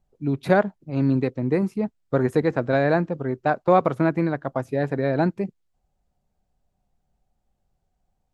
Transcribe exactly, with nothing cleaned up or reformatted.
luchar en mi independencia, porque sé que saldrá adelante, porque ta- toda persona tiene la capacidad de salir adelante.